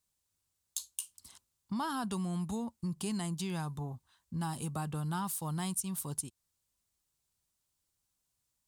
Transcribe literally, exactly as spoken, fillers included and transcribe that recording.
Mahadum mbụ nke Naịjirịa bụ na Ibadan n'afọ nineteen forty.